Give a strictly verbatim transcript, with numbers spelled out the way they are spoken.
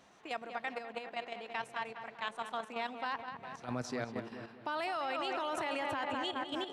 yang merupakan B U D P T D K Sari Perkasa. Selamat siang, Pak. Selamat siang, Pak. Pak Leo, ini kalau saya lihat saat ini, ini